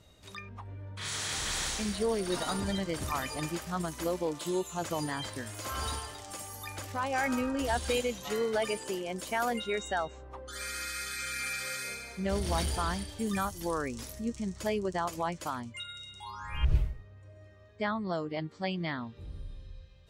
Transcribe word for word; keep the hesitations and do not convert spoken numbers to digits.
Enjoy with unlimited art and become a global Jewel puzzle master. Try our newly updated Jewel Legacy and challenge yourself. No Wi-Fi? Do not worry, you can play without Wi-Fi. Download and play now.